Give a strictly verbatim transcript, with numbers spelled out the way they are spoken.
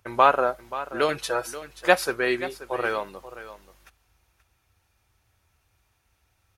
en barra, lonchas, clase baby o redondo.